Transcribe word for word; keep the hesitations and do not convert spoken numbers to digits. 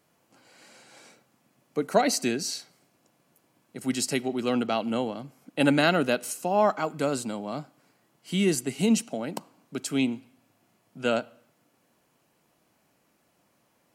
But Christ is, if we just take what we learned about Noah, in a manner that far outdoes Noah. He is the hinge point between the